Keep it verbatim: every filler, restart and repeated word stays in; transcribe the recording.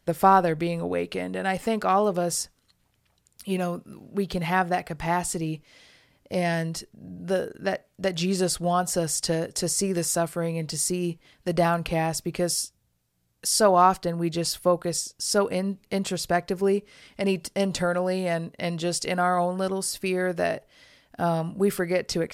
the Father being awakened. And I think all of us, you know, we can have that capacity, and the that that Jesus wants us to to see the suffering and to see the downcast, because so often we just focus so in, introspectively and e- internally and, and just in our own little sphere that um, we forget to